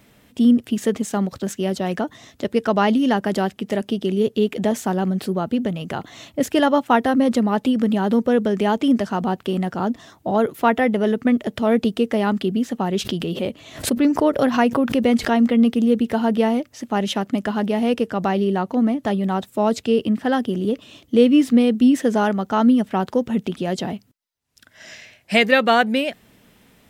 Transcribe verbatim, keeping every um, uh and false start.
तीन फीसद हिस्सा मुख्तस किया जाएगा, जबकि कबायली इलाका जात की तरक्की के लिए एक दस साला मंसूबा भी बनेगा। इसके अलावा फाटा में जमाती बुनियादों पर बल्दियाती इंतखाबात के इनकाद और फाटा डेवलपमेंट अथॉरिटी के क़याम की भी सिफारिश की गई है। सुप्रीम कोर्ट और हाई कोर्ट के बेंच कायम करने के लिए भी कहा गया है। सिफारिशात में कहा गया है कि कबायली इलाकों में तैनात फ़ौज के इनखला के लिए लेवीज़ में बीस हज़ार मकामी अफराद को भर्ती किया जाए। हैदराबाद में